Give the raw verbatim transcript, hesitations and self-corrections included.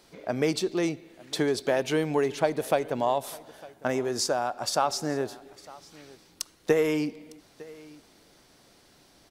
immediately to his bedroom, where he tried to fight them off, and he was uh, assassinated. They